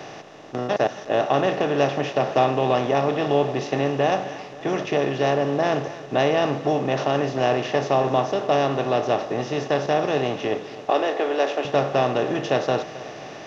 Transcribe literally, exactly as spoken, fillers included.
Amerika Birləşmiş Ştatlarında olan Yahudi lobbisinin də Türkiyə üzərindən müəyyən bu mexanizmləri işə salması dayandırılacaqdır. Siz təsəvvür edin ki, Amerika Birləşmiş Ştatlarında üç əsas